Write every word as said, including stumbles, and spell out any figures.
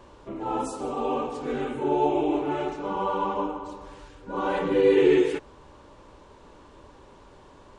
Was Gott gewohnet hat, mein Lied